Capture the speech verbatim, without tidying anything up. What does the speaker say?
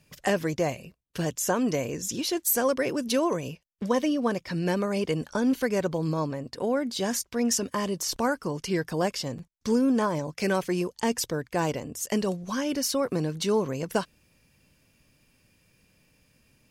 every day. But some days you should celebrate with jewelry. Whether you want to commemorate an unforgettable moment or just bring some added sparkle to your collection, Blue Nile can offer you expert guidance and a wide assortment of jewelry of the